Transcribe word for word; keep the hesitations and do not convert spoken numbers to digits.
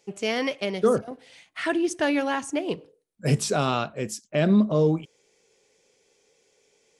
LinkedIn? And if sure. so, how do you spell your last name? It's uh, it's M O